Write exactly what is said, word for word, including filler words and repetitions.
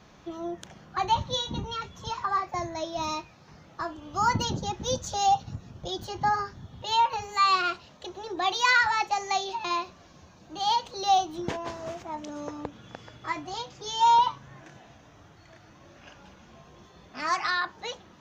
और देखिए कितनी अच्छी हवा चल रही है। अब वो देखिए पीछे पीछे तो पेड़ हिल रहे हैं, कितनी बढ़िया हवा चल रही है, देख लीजिए सब लोग। और देखिए और आप